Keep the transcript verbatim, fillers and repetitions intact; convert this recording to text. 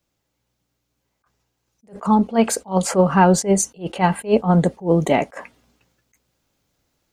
The complex also houses a cafe on the pool deck.